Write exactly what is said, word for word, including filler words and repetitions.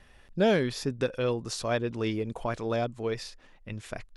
"No," said the Earl decidedly, in quite a loud voice. "In fact,